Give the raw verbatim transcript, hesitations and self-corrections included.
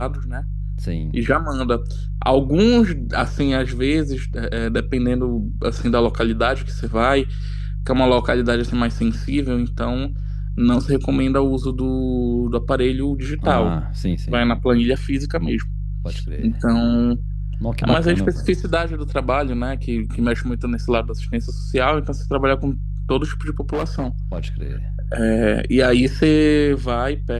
né? Sim. E já manda. Alguns, assim, às vezes, é, dependendo, assim, da localidade que você vai, que é uma localidade, assim, mais sensível, então não se recomenda o uso do, do aparelho digital. Ah, sim, sim. Vai na planilha física mesmo. Pode crer. Então... Não, que mas bacana, a especificidade do trabalho, né, que, que mexe muito nesse lado da assistência social, então você trabalha com todo tipo de população. Pode crer. É, e aí você vai, pega